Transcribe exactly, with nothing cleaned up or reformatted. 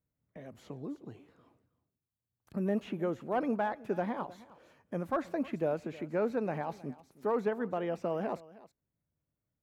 Absolutely. And then she goes running back to the house. And the first thing she does is she goes in the house and throws everybody else out of the house.